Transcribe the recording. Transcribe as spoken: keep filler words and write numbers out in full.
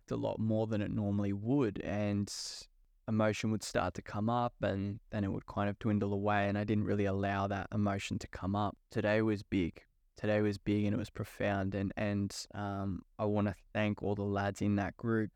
a lot more than it normally would, and emotion would start to come up and then it would kind of dwindle away, and I didn't really allow that emotion to come up. Today was big. Today was big and it was profound, and, and um, I want to thank all the lads in that group